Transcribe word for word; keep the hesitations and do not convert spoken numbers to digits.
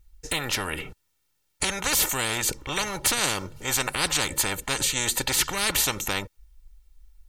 injury. In this phrase, long-term is an adjective that's used to describe something